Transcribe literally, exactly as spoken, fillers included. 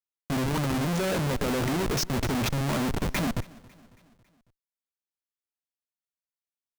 Die Mona Lisa in der Galerie ist natürlich nur eine Kopie.